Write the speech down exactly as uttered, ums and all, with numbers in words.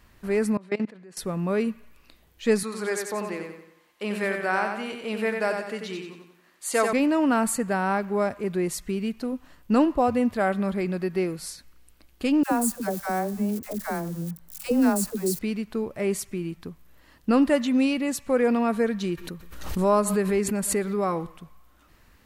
vez no ventre de sua mãe? Jesus respondeu: Em verdade, em verdade te digo, se alguém não nasce da água e do Espírito, não pode entrar no reino de Deus. Quem nasce da carne é carne, quem nasce do Espírito é Espírito. Não te admires por eu não haver dito, vós deveis nascer do alto.